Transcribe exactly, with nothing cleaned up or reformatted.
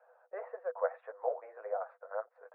This is a question more easily asked than answered.